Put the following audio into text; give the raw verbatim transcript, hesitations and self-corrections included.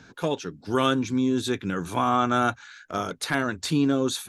culture, grunge music, Nirvana, uh, Tarantino's